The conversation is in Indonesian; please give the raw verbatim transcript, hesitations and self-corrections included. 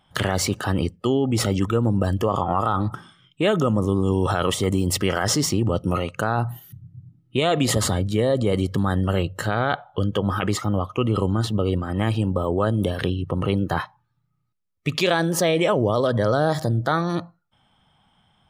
Kreasikan itu bisa juga membantu orang-orang. Ya gak melulu harus jadi inspirasi sih buat mereka. Ya bisa saja jadi teman mereka untuk menghabiskan waktu di rumah sebagaimana himbauan dari pemerintah. Pikiran saya di awal adalah tentang